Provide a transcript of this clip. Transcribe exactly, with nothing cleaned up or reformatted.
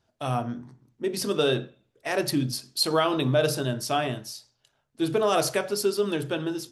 um, maybe some of the attitudes surrounding medicine and science. There's been a lot of skepticism. There's been mis